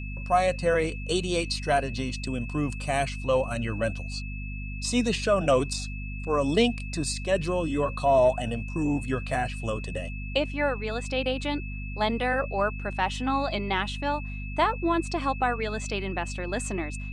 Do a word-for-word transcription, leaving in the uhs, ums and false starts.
proprietary eighty-eight strategies to improve cash flow on your rentals. See the show notes for a link to schedule your call and improve your cash flow today. If you're a real estate agent, lender, or professional in Nashville that wants to help our real estate investor listeners